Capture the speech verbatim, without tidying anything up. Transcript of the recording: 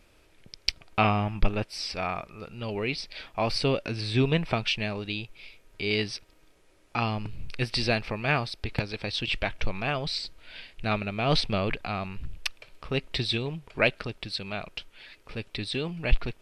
Um, but let's, uh, no worries. Also, a zoom in functionality is um, is designed for mouse, because if I switch back to a mouse, now I'm in a mouse mode, um, click to zoom, right click to zoom out. Click to zoom, right click